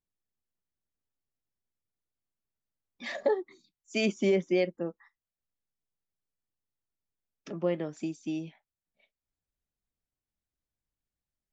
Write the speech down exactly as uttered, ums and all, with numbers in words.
Sí, sí, es cierto. Bueno, sí, sí.